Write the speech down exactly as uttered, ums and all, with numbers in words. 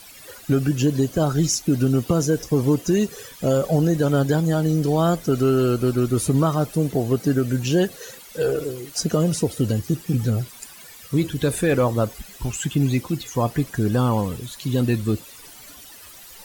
Le budget de l'État risque de ne pas être voté. Euh, on est dans la dernière ligne droite de, de, de, de ce marathon pour voter le budget. Euh, c'est quand même source d'inquiétude. Oui, tout à fait. Alors, bah, pour ceux qui nous écoutent, il faut rappeler que là, ce qui vient d'être voté,